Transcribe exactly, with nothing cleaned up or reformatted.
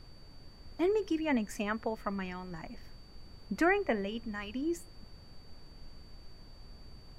Let me give you an example from my own life. During the late nineties,